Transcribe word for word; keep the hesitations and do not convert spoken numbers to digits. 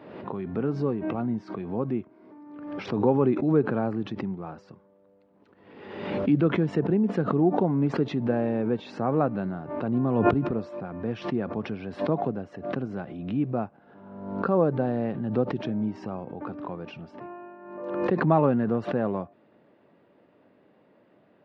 nekoj brzoj planinskoj vodi, što govori uvek različitim glasom. I dok joj se primicah rukom, misleći da je već savladana, ta nimalo priprosta beštija poče žestoko da se trza i giba, kao da je ne dotiče misao o kratkovečnosti. Tek malo je nedostajalo